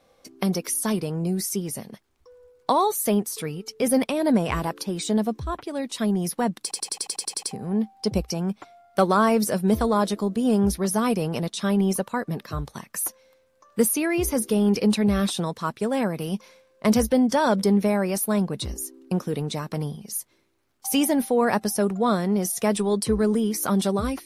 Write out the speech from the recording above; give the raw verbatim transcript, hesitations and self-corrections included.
and exciting new season. All Saint Street is an anime adaptation of a popular Chinese webtoon depicting the lives of mythological beings residing in a Chinese apartment complex. The series has gained international popularity and has been dubbed in various languages, including Japanese. Season four, Episode one is scheduled to release on July